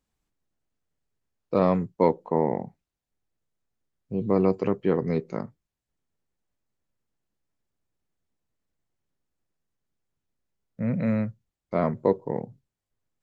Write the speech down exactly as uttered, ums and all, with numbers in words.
Tampoco. Ahí va la otra piernita. Mm, mm, tampoco.